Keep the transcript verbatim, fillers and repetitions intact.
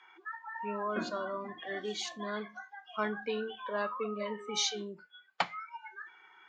revolves around traditional hunting, trapping, and fishing.